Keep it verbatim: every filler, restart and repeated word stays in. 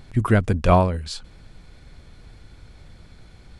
You grab the dollars.